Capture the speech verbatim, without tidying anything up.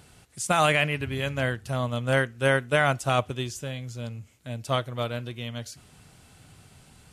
it's not like I need to be in there telling them. They're they're they're on top of these things and, and talking about end of game execution.